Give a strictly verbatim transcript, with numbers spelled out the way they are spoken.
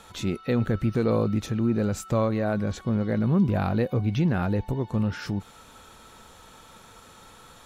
È un capitolo, dice lui, della storia della seconda guerra mondiale, originale e poco conosciuto.